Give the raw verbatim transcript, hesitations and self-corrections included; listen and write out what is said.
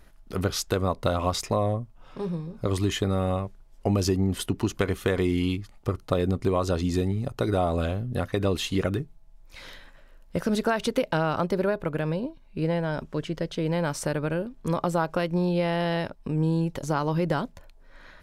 vrstevnatá hasla, mm-hmm. rozlišená omezení vstupu z periferií pro ta jednotlivá zařízení a tak dále. Nějaké další rady? Jak jsem říkala, ještě ty uh, antivirové programy, jiné na počítače, jiné na server. No a základní je mít zálohy dat.